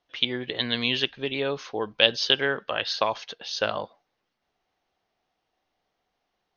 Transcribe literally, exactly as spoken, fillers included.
appeared in the music video for "Bedsitter" by Soft Cell.